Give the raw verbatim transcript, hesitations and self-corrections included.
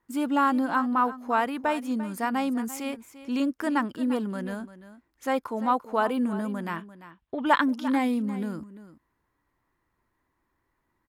जेब्लानो आं मावख'आरि बायदि नुजानाय मोनसे लिंक गोनां इमेल मोनो, जायखौ मावख'आरि नुनो मोना, अब्ला आं गिनाय मोनो।